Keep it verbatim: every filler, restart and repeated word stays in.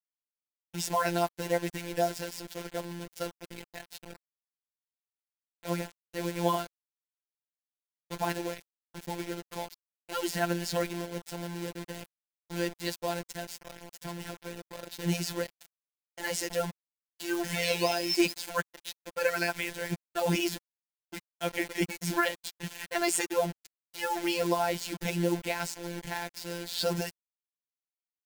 He's smart enough that everything he does has some sort of government subsidy attached to it. Oh yeah, say what you want. But by the way, before we get the calls, I was having this argument with someone the other day who had just bought a Tesla and was telling me how great it was, and he's rich. And I said to him, you realize he's rich, whatever that means, right? No, he's rich. Okay, he's rich. And I said to him, you realize you pay no gasoline taxes, so that